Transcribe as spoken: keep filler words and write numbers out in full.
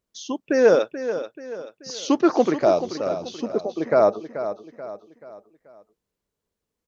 super, super, super complicado, super complicado, sabe? Super complicado, complicado, complicado, complicado.